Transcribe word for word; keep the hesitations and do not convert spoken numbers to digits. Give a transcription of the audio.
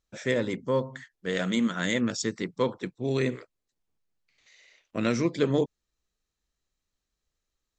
fait à l'époque, Béamim Haem, à cette époque de Purim, on ajoute le mot